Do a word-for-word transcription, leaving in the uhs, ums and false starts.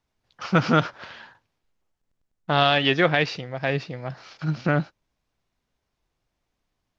啊，也就还行吧，还行吧。